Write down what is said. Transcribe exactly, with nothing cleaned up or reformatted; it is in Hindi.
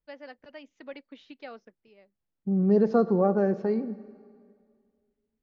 ऐसा लगता था इससे बड़ी खुशी क्या हो सकती है। मेरे साथ हुआ था ऐसा ही।